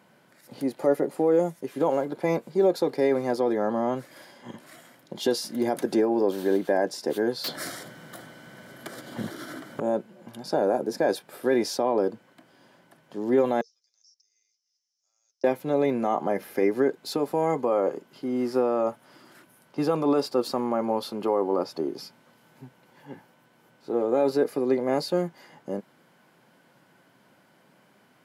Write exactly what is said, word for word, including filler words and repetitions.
he's perfect for you. If you don't like the paint, he looks okay when he has all the armor on. It's just, you have to deal with those really bad stickers. But, aside of that, this guy's pretty solid. Real nice. Definitely not my favorite so far, but he's, uh, he's on the list of some of my most enjoyable S Ds. So that was it for the Elite Master. And